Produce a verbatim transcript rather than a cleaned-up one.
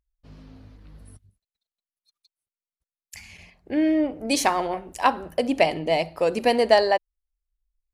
Mm, diciamo, ah, dipende, ecco, dipende dalla